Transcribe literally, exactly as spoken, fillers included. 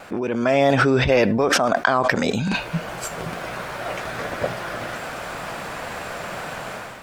with a man who had books on alchemy.